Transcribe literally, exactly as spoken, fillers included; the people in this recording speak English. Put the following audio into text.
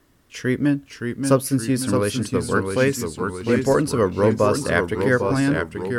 Treatment, treatment, substance use in relation to the workplace, the importance of a robust aftercare plan,